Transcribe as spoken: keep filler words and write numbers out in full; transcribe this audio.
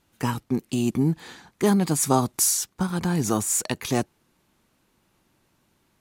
Garten Eden gerne das Wort Paradeisos erklärt